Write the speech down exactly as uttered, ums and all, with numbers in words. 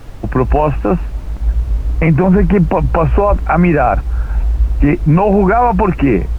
o propuestas. Entonces, ¿qué pasó a mirar? Que no jugaba, ¿por qué?